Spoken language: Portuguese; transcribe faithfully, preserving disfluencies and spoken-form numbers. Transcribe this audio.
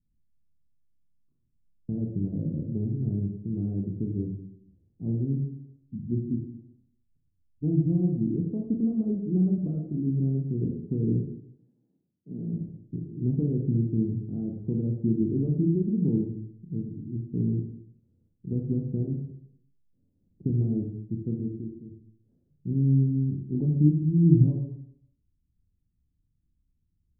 É, que mais- é bom demais. Que mais? Deixa eu ver. Alguns desses. Bon Jovi, eu só fico na mais, na mais básica, Live on a Pra- Prayer. É, n- não conheço muito a discografia dele. Eu gosto muito do David Bowie. Eu, eu sou, eu gosto bastante. Que mais? Deixa eu ver aqui. aqui. Hum, eu gosto muito de rock.